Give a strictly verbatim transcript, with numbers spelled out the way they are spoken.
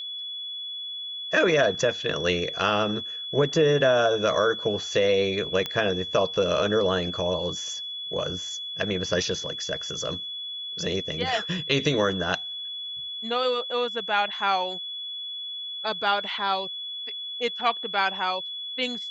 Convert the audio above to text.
Oh yeah, definitely. Um, what did uh, the article say? Like, kind of, they thought the underlying cause was. I mean, besides just like sexism, was anything Yes. anything more than that? No, it, wa- it was about how about how th- it talked about how things